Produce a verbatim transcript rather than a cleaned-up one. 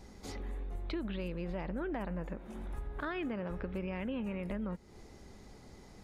To gravies ആയിരുന്നു ഉണ്ടായിരുന്നത്. ആ ഇന്നലെ നമുക്ക് ബിരിയാണി എങ്ങനെയുണ്ടെന്ന് നോക്കാം.